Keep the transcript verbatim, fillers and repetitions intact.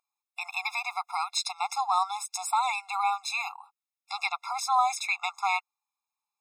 An innovative approach to mental wellness designed around you. You'll get a personalized treatment plan.